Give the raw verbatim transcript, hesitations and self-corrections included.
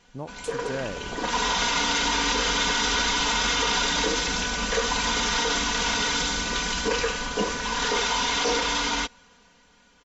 Not today.